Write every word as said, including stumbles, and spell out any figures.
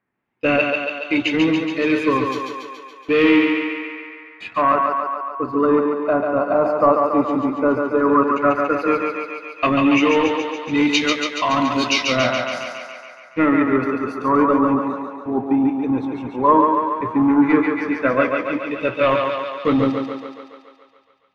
that featuring episodes very short was delayed at the Ascot station because there was a trespasser of unusual nature on the tracks. I'm going to read the rest of the story. The link will be in the description below. If you're new here, please hit that like button, hit that bell for notifications.